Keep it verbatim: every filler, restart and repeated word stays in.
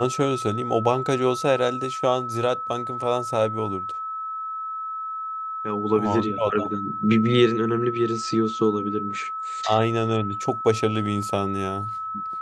Sana şöyle söyleyeyim. O bankacı olsa herhalde şu an Ziraat Bank'ın falan sahibi olurdu. Ya olabilir ya, O adam. harbiden. Bir, bir yerin, önemli bir yerin C E O'su olabilirmiş. Aynen öyle. Çok başarılı bir insan ya.